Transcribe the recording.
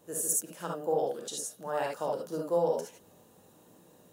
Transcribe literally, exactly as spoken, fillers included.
This has become gold, which is why I call it blue gold.